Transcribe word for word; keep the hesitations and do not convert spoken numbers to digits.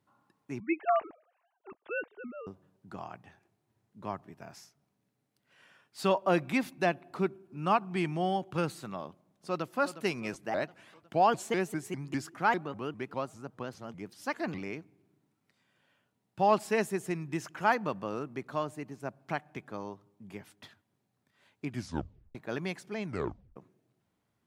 They become a personal God, God with us. So a gift that could not be more personal. So the first thing is that Paul says it's indescribable because it's a personal gift. Secondly, Paul says it's indescribable because it is a practical gift. It is practical. Let me explain that.